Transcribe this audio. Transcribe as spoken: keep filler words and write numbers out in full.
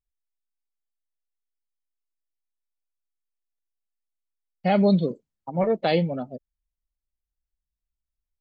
হ্যাঁ বন্ধু, আমারও তাই মনে হয়।